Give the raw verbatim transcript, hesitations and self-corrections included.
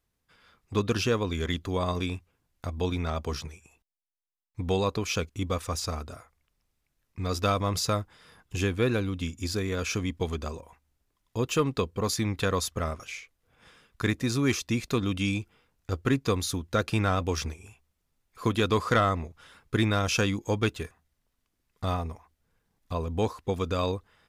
Dodržiavali rituály a boli nábožní. Bola to však iba fasáda. Nazdávam sa, že veľa ľudí Izaiášovi povedalo: O čom to, prosím ťa, rozprávaš? Kritizuješ týchto ľudí a pritom sú takí nábožní. Chodia do chrámu, prinášajú obete. Áno, ale Boh povedal,